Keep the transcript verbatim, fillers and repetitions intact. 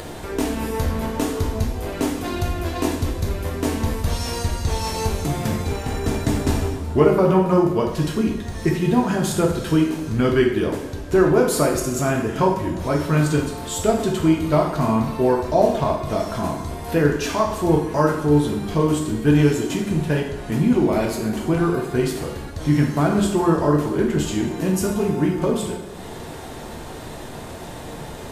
What if I don't know what to tweet? If you don't have stuff to tweet, no big deal. There are websites designed to help you, like for instance, stuff to tweet dot com or alltop dot com. They're chock full of articles and posts and videos that you can take and utilize in Twitter or Facebook. You can find the story or article that interests you and simply repost it.